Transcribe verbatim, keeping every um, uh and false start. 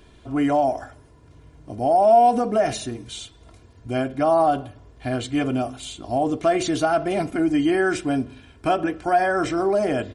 we are, of all the blessings that God has given us. All the places I've been through the years when public prayers are led,